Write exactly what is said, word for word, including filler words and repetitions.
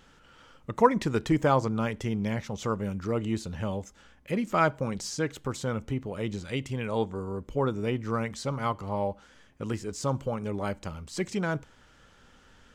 According to the two thousand nineteen National Survey on Drug Use and Health, eighty-five point six percent of people ages eighteen and over reported that they drank some alcohol at least at some point in their lifetime. sixty-nine